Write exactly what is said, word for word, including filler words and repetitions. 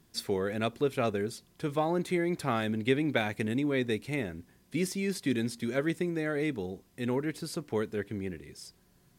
for and uplift others, to volunteering time and giving back in any way they can, V C U students do everything they are able in order to support their communities.